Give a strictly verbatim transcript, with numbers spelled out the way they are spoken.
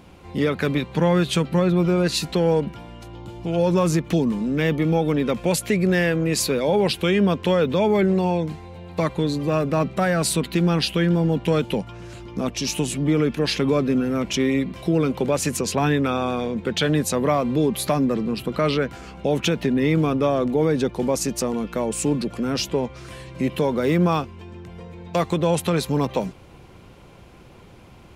jer kad bi povećao proizvode već to odlazi puno, ne bi mogo ni da postignem ni sve. Ovo što ima to je dovoljno, tako da, da taj asortiman što imamo to je to. Znači što su bilo i prošle godine, znači kulen, kobasica, slanina, pečenica, vrat, but, standardno što kaže, ovčetine ima, da, goveđa kobasica, ona kao suđuk nešto i toga ima, tako da ostali smo na tom.